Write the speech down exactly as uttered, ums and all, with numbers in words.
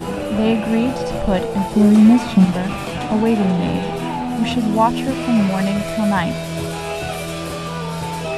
They agreed to put in Fiorina's chamber a waiting maid, who should watch her from morning till night.